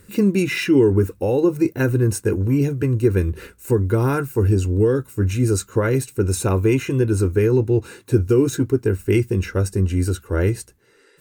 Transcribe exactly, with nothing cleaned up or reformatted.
We can be sure with all of the evidence that we have been given for God, for his work, for Jesus Christ, for the salvation that is available to those who put their faith and trust in Jesus Christ,